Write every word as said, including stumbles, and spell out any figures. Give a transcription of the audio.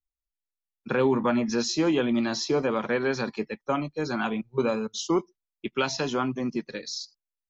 Reurbanització i eliminació de barreres arquitectòniques en Avinguda del Sud i plaça Joan vint-i-tres.